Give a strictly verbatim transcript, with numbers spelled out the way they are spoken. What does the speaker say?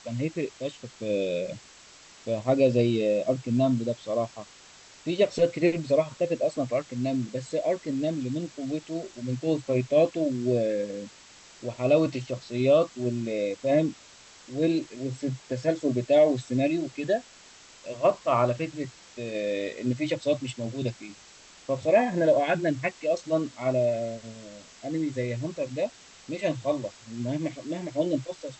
كان هيفرق فشخ في في حاجه زي ارك النمل ده بصراحه. في شخصيات كتير بصراحه اختفت اصلا في ارك النمل، بس ارك النمل من قوته ومن قوه فايتاته و- وحلاوه الشخصيات واللي فاهم وال- والتسلسل بتاعه والسيناريو وكده، غطى على فكره آه، ان في شخصيات مش موجوده فيه. فبصراحه احنا لو قعدنا نحكي اصلا على انمي زي هانتر ده مش هنخلص، مهما مهما حاولنا نفصص